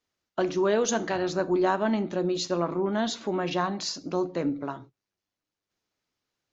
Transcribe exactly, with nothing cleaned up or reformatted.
Els jueus encara es degollaven entremig de les runes fumejants del temple.